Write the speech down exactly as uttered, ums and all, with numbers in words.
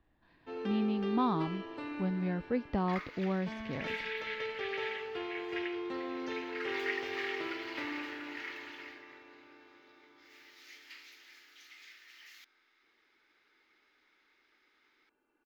meaning mom when we are freaked out or scared.